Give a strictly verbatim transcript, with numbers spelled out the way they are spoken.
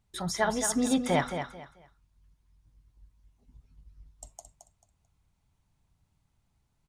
son service militaire.